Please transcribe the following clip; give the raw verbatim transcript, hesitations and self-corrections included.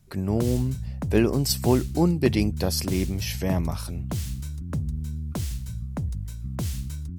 Gnom will uns wohl unbedingt das Leben schwer machen.